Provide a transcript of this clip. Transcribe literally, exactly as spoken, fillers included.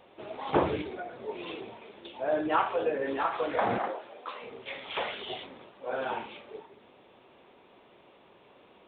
Neapel, Neapel. Voilà.